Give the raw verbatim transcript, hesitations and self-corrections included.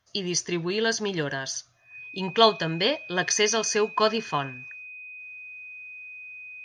i distribuir les millores. Inclou també l'accés al seu codi font.